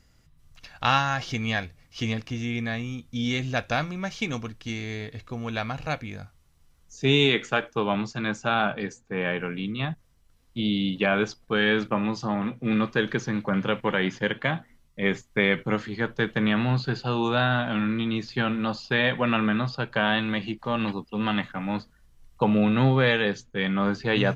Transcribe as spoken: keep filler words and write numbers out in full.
Ah, genial. Genial que lleguen ahí. Y es la TAM, me imagino, porque es como la más rápida. Sí, exacto, vamos en esa este, aerolínea y ya después vamos a un, un hotel que se encuentra por ahí cerca. Este, pero fíjate, teníamos esa duda en un inicio, no sé, bueno, al menos acá en México nosotros manejamos como un Uber, este, no sé si allá